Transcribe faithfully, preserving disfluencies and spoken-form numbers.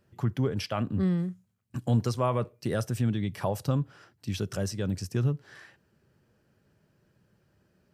Kultur entstanden. Mhm. Und das war aber die erste Firma, die wir gekauft haben, die seit dreißig Jahren existiert hat.